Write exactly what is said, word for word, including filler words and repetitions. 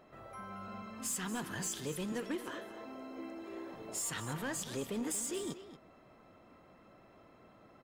Some of us live in the river. Some of us live in the sea.